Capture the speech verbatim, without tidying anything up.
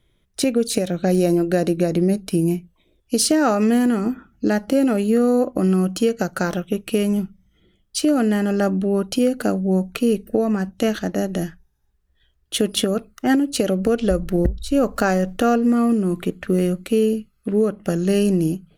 ci gucito ka yenyo gadigadi me tinge. I cawa meno latin oyo onongo tye ka kato ki kenyo ci oneno labwor tye ka wok ki i kwo matek adada. Cut cut en ocito bot labwor ci okayo tol ma onongo kitweyo ki rwot pa lee ni